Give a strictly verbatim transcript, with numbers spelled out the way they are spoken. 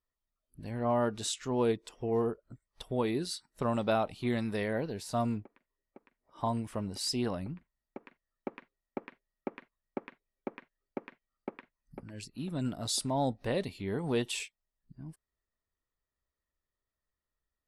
There are destroyed tor toys thrown about here and there. There's some hung from the ceiling. And there's even a small bed here, which, you know,